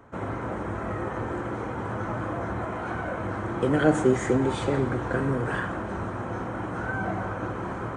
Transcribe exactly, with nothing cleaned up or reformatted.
ina ga se finish ya lukanora